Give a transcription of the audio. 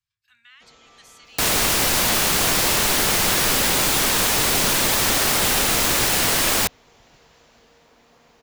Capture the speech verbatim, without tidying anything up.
Imagining the city...